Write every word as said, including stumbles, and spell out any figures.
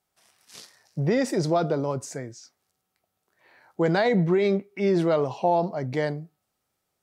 This is what the Lord says. When I bring Israel home again,